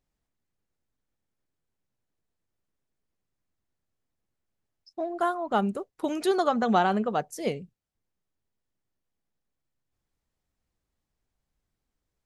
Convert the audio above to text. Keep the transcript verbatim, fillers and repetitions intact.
송강호 감독? 봉준호 감독 말하는 거 맞지?